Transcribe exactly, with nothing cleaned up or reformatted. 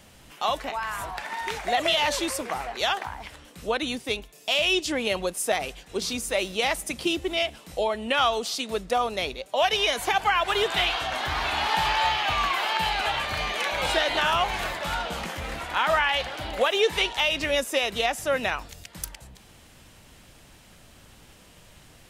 Okay. Wow. Let me ask you, Savaria. What do you think Adrienne would say? Would she say yes to keeping it, or no, she would donate it? Audience, help her out. What do you think? Said no? All right. What do you think Adrienne said, yes or no?